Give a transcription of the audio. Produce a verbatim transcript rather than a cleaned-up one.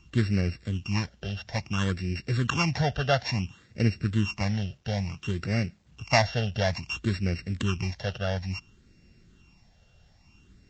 Gizmos and Gear-Earth Technologies is a Glenn co-production and is produced by me, Daniel J. Glenn. The Fast Selling Gadgets, Gizmos, and Gear-Based Technologies